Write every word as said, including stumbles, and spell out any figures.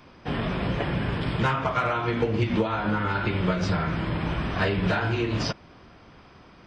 Napakarami pong hidwaan ng ating bansa ay dahil sa